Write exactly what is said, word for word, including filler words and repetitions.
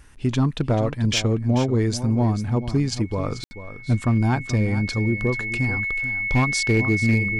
He jumped about and showed more ways than one how pleased he was, and from that day until we broke camp, Ponce stayed with me,